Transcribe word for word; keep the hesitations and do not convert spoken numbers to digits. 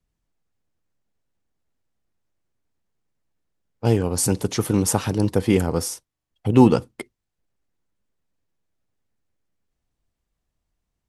ايوه، بس انت تشوف المساحة اللي انت فيها بس، حدودك.